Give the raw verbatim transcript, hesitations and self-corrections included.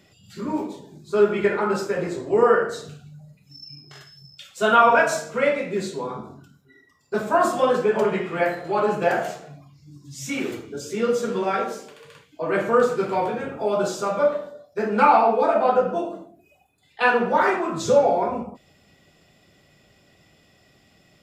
truth so that we can understand His words. So now let's create it this one. The first one has been already cracked. What is that? Seal. The seal symbolizes or refers to the covenant or the Sabbath. Then now, what about the book? And why would John